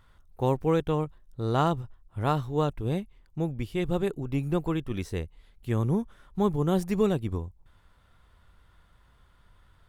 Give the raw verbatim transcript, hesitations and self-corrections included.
Corporator লাভ হ্ৰাস হোৱাটোৱে মোক বিশেষভাৱে উদ্বিগ্ন কৰি তুলিছে কিয়নো মই বোনাছ দিব লাগিব।